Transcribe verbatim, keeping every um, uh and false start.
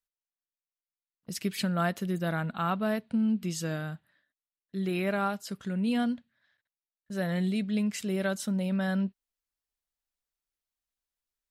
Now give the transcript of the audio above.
Es gibt schon Leute, die daran arbeiten, diese Lehrer zu klonieren, seinen Lieblingslehrer zu nehmen,